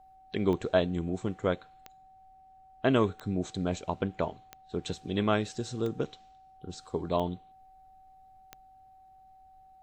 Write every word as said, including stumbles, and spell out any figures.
Then go to add new movement track. And now we can move the mesh up and down. So just minimize this a little bit. Then scroll down.